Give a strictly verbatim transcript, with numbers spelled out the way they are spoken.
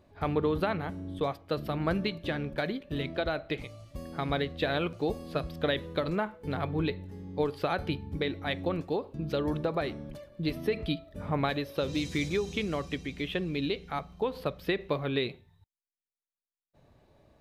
हम रोज़ाना स्वास्थ्य संबंधित जानकारी लेकर आते हैं। हमारे चैनल को सब्सक्राइब करना ना भूलें और साथ ही बेल आइकॉन को ज़रूर दबाएं, जिससे कि हमारे सभी वीडियो की नोटिफिकेशन मिले आपको सबसे पहले।